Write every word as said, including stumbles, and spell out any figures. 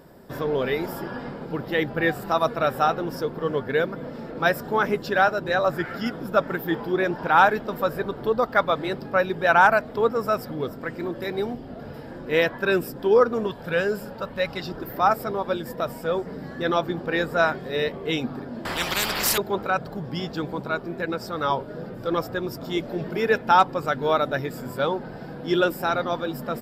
São Lourenço, porque a empresa estava atrasada no seu cronograma, mas com a retirada dela, as equipes da prefeitura entraram e estão fazendo todo o acabamento para liberar a todas as ruas, para que não tenha nenhum é, transtorno no trânsito até que a gente faça a nova licitação e a nova empresa é, entre. Lembrando que isso é um contrato com o B I D, é um contrato internacional, então nós temos que cumprir etapas agora da rescisão e lançar a nova licitação.